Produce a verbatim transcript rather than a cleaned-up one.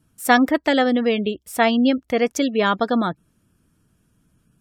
സംഘത്തലവനുവേണ്ടി സൈന്യം തിരച്ചിൽ വ്യാപകമാക്കി.